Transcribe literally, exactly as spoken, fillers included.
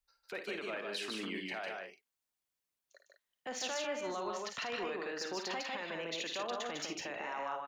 for innovators from the U K. Australia's lowest paid workers will take home an extra one dollar twenty per hour